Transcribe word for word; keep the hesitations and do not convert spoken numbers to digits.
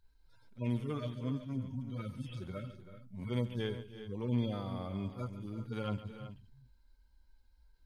Domnul Alfonso de la Visegrad, în vreme ce Polonia a anunțat încă de la început